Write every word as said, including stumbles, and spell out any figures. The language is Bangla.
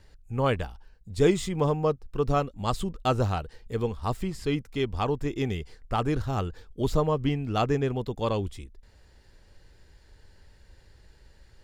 নয়ডা, জঈশ ই মহম্মদ প্রধান মাসুদ আজহার এবং হাফিজ সঈদকে ভারতে এনে তাদের হাল ওসামা বিন লাদেনের মতো করা উচিত